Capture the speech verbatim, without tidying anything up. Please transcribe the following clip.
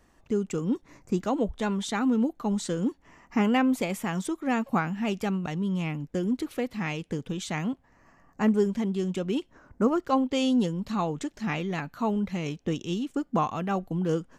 tiêu chuẩn thì có một trăm sáu mươi mốt công xưởng, hàng năm sẽ sản xuất ra khoảng hai trăm bảy mươi nghìn tấn chất phế thải từ thủy sản. Anh Vương Thanh Dương cho biết, đối với công ty nhận thầu chất thải là không thể tùy ý vứt bỏ ở đâu cũng được,